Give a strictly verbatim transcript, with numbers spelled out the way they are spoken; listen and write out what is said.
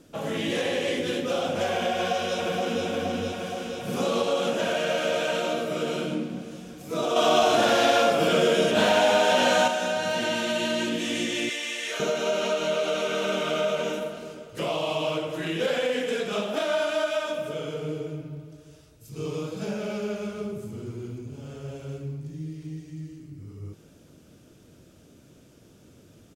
Created the heaven, the heaven, the heaven and the earth. God created the heaven, the heaven and the earth.